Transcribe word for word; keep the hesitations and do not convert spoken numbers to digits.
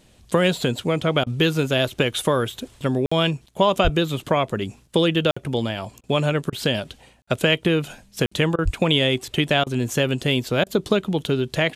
For instance, we're going to talk about business aspects first. Number one, qualified business property, fully deductible now, one hundred percent, effective September twenty-eighth, two thousand seventeen. So that's applicable to the tax